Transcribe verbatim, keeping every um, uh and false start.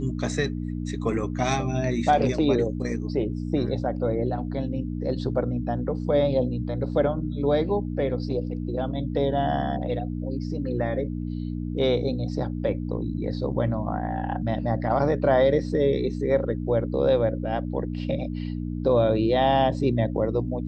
un cassette, se colocaba y salían varios juegos. Sí, sí, exacto. El, aunque el, el Super Nintendo fue y el Nintendo fueron luego, pero sí, efectivamente era, eran muy similares eh, en ese aspecto. Y eso, bueno, uh, me, me acabas de traer ese, ese recuerdo de verdad, porque todavía sí me acuerdo mucho